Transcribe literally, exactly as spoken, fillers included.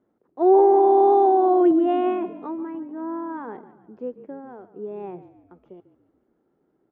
Oh, yes. Oh my God. Jacob. Yes. Okay.